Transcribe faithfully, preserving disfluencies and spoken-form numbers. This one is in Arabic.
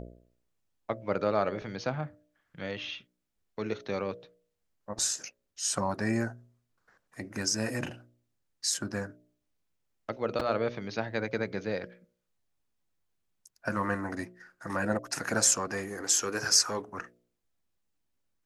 أكبر دولة عربية في المساحة. ماشي، قول لي اختيارات. مصر، السعودية، الجزائر، السودان. أكبر دولة عربية في المساحة كده كده الجزائر. حلو منك دي. أما أنا أنا كنت فاكرها السعودية، يعني السعودية تحسها أكبر.